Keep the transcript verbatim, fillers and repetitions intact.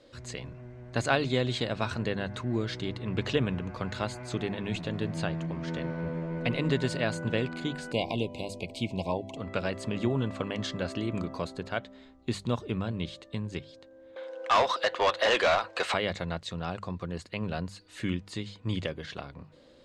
achtzehn. Das alljährliche Erwachen der Natur steht in beklemmendem Kontrast zu den ernüchternden Zeitumständen. Ein Ende des Ersten Weltkriegs, der alle Perspektiven raubt und bereits Millionen von Menschen das Leben gekostet hat, ist noch immer nicht in Sicht. Auch Edward Elgar, gefeierter Nationalkomponist Englands, fühlt sich niedergeschlagen.